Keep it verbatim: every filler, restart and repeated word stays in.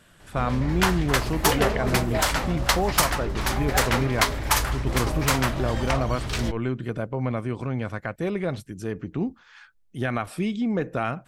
Θα μείνει ως ότου διακανονιστεί πόσα από τα είκοσι δύο εκατομμύρια που του χρωστούσαν οι Blaugrana βάσει του συμβολίου του για τα επόμενα δύο χρόνια θα κατέληγαν στη τσέπη του, για να φύγει μετά